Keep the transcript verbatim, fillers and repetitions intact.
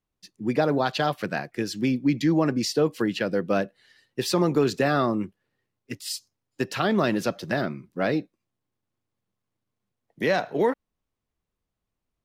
we got to watch out for that, because we we do want to be stoked for each other. But if someone goes down, it's the timeline is up to them, right? Yeah. Or